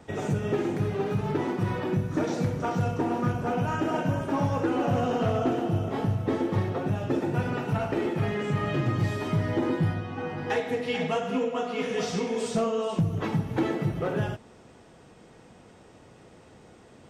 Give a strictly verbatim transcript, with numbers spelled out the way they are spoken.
كي بدلو ما كيخشلو الصلاة